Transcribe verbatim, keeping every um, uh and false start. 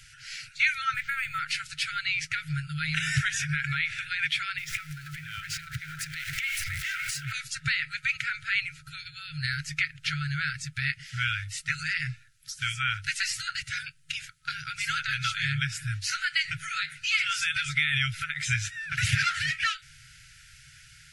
Do you remind me very much of the Chinese government, the way you're impressing that, mate, the way the Chinese government have been impressing the people to me. Up to bit. We've been campaigning for quite a while now to get China out a bit. Really? Still there. Still there. They just like they don't give. Uh, I mean, I don't know. They're not listening. It's like they're right. Yes. It's like they're not getting your faxes.